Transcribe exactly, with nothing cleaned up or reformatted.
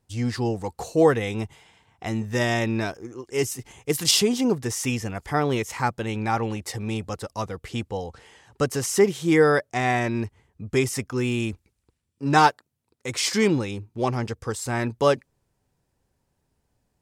usual recording. And then it's it's the changing of the season. Apparently it's happening not only to me, but to other people. But to sit here and basically not extremely one hundred percent, but